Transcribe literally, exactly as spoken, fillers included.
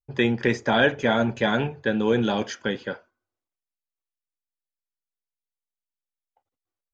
Den kristallklaren Klang der neuen Lautsprecher.